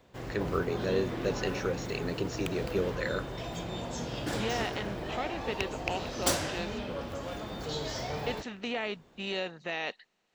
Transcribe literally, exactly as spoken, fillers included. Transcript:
converting. That is, that's interesting. I can see the appeal there. Yeah, and part of it is also just, it's the idea that